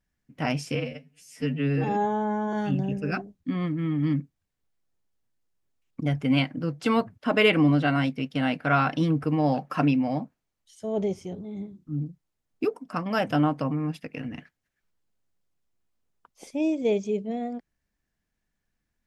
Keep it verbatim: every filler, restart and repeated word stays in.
代謝するああ、なるほど。技術が。うんうんうん。だってね、どっちも食べれるものじゃないといけないから、インクも紙も。そうですよね。うん、よく考えたなとは思いましたけどね。せいぜい自分